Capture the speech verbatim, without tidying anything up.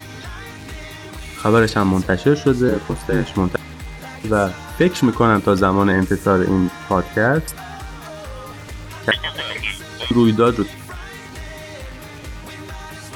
خبرش هم منتشر شده، پستش منتشر و فکر میکنم تا زمان انتشار این پادکست رویداد رو